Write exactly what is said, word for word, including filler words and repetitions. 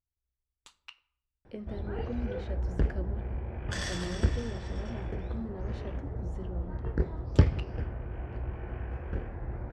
Entaama ikumi n'ishatu zikabura omurundi bashaba abantu ikumi na bashatu kuzironda.